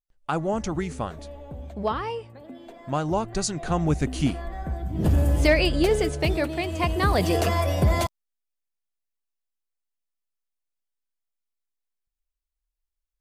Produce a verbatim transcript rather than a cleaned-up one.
I want a refund. Why? My lock doesn't come with a key. Sir, it uses fingerprint technology.